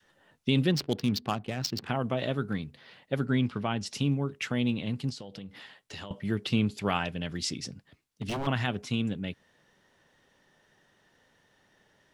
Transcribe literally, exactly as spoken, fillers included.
The Invincible Teams podcast is powered by Evergreen. Evergreen provides teamwork, training, and consulting to help your team thrive in every season. If you want to have a team that makes